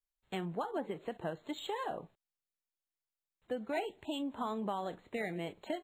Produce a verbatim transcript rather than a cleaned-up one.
And what was it supposed to show? The Great Ping Pong Ball experiment took